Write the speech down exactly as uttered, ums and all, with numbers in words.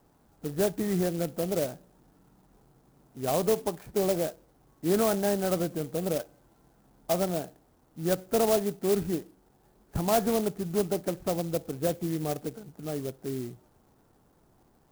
ಪ್ರಜಾ ಟಿವಿ ಹೆಂಗಂತಂದ್ರೆ ಯಾವುದೋ ಪಕ್ಷದೊಳಗೆ ಏನೋ ಅನ್ಯಾಯ ನಡೆದೈತಿ ಅಂತಂದ್ರೆ ಅದನ್ನು ಎತ್ತರವಾಗಿ ತೋರಿಸಿ ಸಮಾಜವನ್ನು ತಿದ್ದುವಂಥ ಕೆಲಸ ಬಂದ ಪ್ರಜಾ ಟಿವಿ ಮಾಡ್ತಕ್ಕಂಥ ನಾ ಇವತ್ತು